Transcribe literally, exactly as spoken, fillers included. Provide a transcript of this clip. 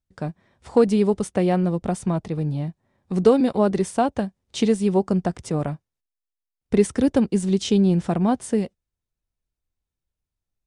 в ходе его постоянного просматривания в доме у адресата через его контактера. При скрытом извлечении информации